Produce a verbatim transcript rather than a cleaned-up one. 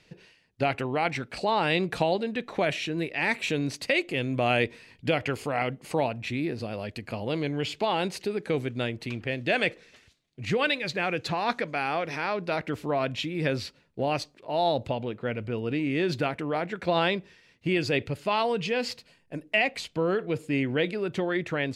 Doctor Roger Klein called into question the actions taken by Doctor Fraud, Fraudgy, as I like to call him, in response to the COVID nineteen pandemic. Joining us now to talk about how Doctor Fraudgy has lost all public credibility is Doctor Roger Klein. He is a pathologist, an expert with the Regulatory Trans